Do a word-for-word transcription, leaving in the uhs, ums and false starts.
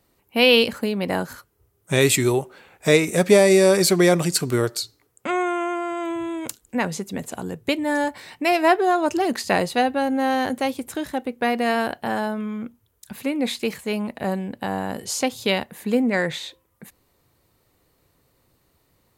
Hey, goedemiddag. Hey Jules. Hey, heb jij, uh, is er bij jou nog iets gebeurd? Mm, nou, we zitten met z'n allen binnen. Nee, we hebben wel wat leuks thuis. We hebben uh, een tijdje terug heb ik bij de um, Vlinderstichting een uh, setje vlinders